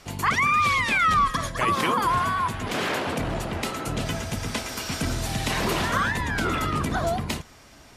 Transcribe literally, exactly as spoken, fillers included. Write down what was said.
Kaixo?